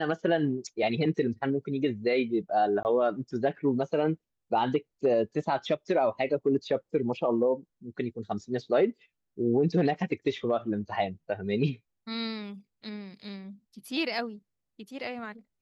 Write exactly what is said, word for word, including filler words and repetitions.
مثلا يعني هنت الامتحان ممكن يجي ازاي، بيبقى اللي هو انتوا ذاكروا مثلا، بقى عندك ت- تسعة تشابتر او حاجه، كل تشابتر ما شاء الله ممكن يكون خمسين سلايد، وانتوا هناك هتكتشفوا بقى في الامتحان، فاهماني؟ امم امم امم كتير قوي، كتير قوي معلش.